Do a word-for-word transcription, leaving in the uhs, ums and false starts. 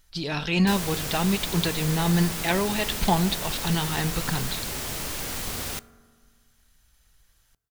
Die Arena wurde damit unter dem Namen Arrowhead Pond of Anaheim bekannt.